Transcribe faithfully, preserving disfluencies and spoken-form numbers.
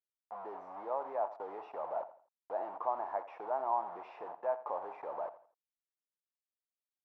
زیادی افزایش یابد و امکان هک شدن آن به شدت کاهش یابد.